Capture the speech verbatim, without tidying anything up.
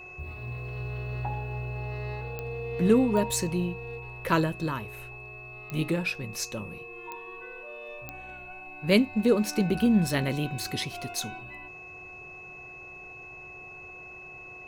Blue Rhapsody, Colored Life, die Gershwin-Story. Wenden wir uns dem Beginn seiner Lebensgeschichte zu.